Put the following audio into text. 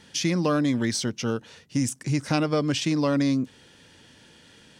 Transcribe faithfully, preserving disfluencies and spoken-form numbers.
machine learning researcher. He's he's kind of a machine learning